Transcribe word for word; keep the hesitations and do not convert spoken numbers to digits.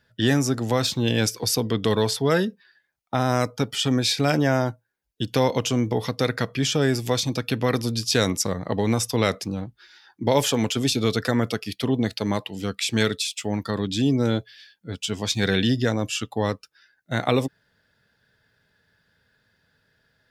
język właśnie jest osoby dorosłej, a te przemyślenia i to, o czym bohaterka pisze, jest właśnie takie bardzo dziecięce albo nastoletnie. Bo owszem, oczywiście dotykamy takich trudnych tematów jak śmierć członka rodziny, czy właśnie religia na przykład, ale